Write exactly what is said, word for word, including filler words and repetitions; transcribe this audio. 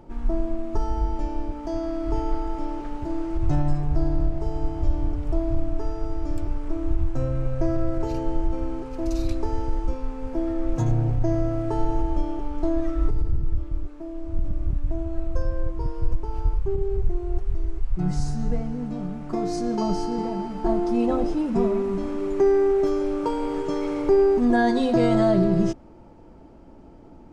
何気ない